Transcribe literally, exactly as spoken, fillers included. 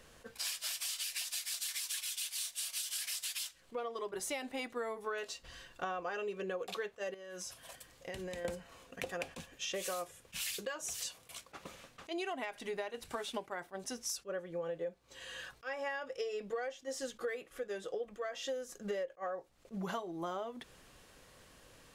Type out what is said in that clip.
Run a little bit of sandpaper over it. Um, I don't even know what grit that is. And then I kind of shake off the dust. And you don't have to do that. It's personal preference. It's whatever you want to do. I have a brush. This is great for those old brushes that are well loved.